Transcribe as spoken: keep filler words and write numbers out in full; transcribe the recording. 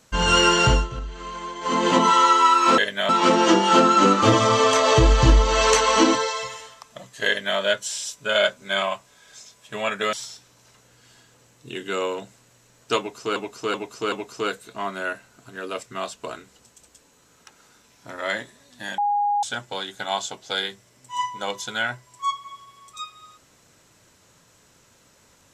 Okay, now, okay, now that's that. Now, if you want to do it, you go double click, double click, double click, double click on there on your left mouse button. All right, and simple. You can also play notes in there.